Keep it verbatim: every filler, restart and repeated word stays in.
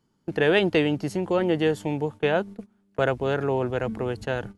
Entre veinte y veinticinco años ya es un bosque apto para poderlo volver a aprovechar.